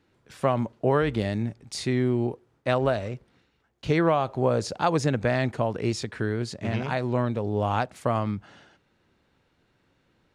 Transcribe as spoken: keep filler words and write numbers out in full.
from Oregon to L A. K-Rock was, I was in a band called Asa Cruz, and mm-hmm. I learned a lot from